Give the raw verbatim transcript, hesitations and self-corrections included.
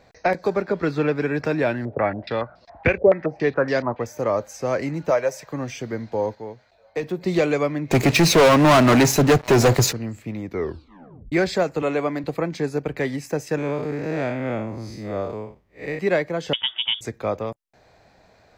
Ecco perché ha preso le vere italiane in Francia. Per quanto sia italiana questa razza, in Italia si conosce ben poco. E tutti gli allevamenti che ci sono hanno liste di attesa che sono infinite. Io ho scelto l'allevamento francese perché gli stessi allevamenti... E direi che la scelta è azzeccata.